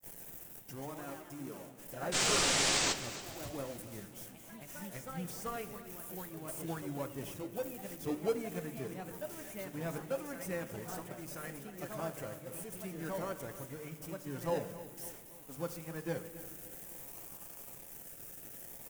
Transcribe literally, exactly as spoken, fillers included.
drawn-out deal that I've worked for twelve years. And you signed it before you auditioned. So what are you going to do? So what are you going to do? We have another example of somebody signing a contract, a fifteen-year contract when you're eighteen years old. Because what's he going to do?